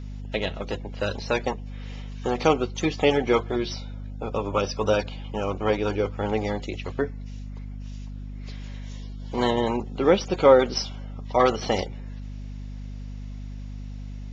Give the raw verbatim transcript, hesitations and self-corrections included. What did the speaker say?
again, I'll get into that in a second. And it comes with two standard jokers of a bicycle deck, you know, the regular joker and the guaranteed joker. And then the rest of the cards are the same.